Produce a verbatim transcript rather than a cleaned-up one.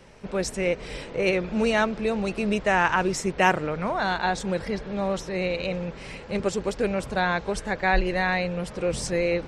Pues eh, eh, muy amplio, muy que invita a visitarlo, ¿no? A, a sumergirnos, eh, en, en, por supuesto, en nuestra costa cálida, en nuestros eh,